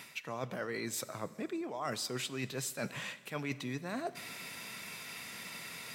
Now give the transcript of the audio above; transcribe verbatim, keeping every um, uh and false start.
strawberries. Uh, maybe you are socially distant. Can we do that?